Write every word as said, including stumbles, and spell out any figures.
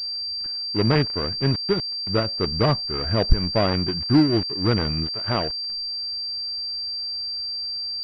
The maître insists that the doctor help him find Jules Renan's house.